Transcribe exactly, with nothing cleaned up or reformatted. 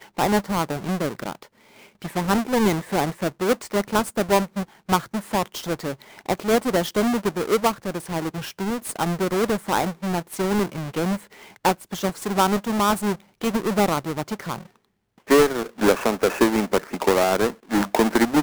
bei einer Tagung in Belgrad. Die Verhandlungen für ein Verbot der Clusterbomben machten Fortschritte, erklärte der ständige Beobachter des Heiligen Stuhls am Büro der Vereinten Nationen in Genf, Erzbischof Silvano Tomasi, gegenüber Radio Vatikan. Per la Santa Sede in particolare, il contributo